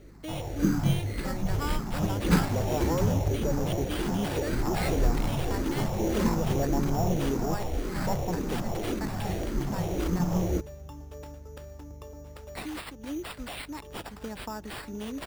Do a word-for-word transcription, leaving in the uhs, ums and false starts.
Two siblings who snatched their father's remains